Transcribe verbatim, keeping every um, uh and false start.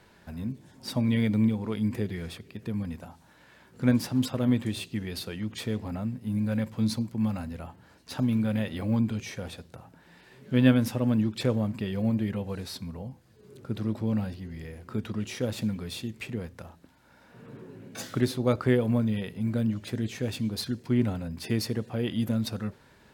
아닌 성령의 능력으로 잉태되셨기 때문이다. 그는 참 사람이 되시기 위해서 육체에 관한 인간의 본성뿐만 아니라 참 인간의 영혼도 취하셨다. 왜냐하면 사람은 육체와 함께 영혼도 잃어버렸으므로 그 둘을 구원하기 위해 그 둘을 취하시는 것이 필요했다. 그리스도가 그의 어머니의 인간 육체를 취하신 것을 부인하는 제세례파의 이단설을